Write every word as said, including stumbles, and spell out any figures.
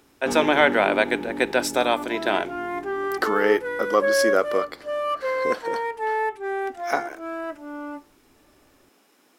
That's on my hard drive. I could I could dust that off anytime. Great. I'd love to see that book. uh,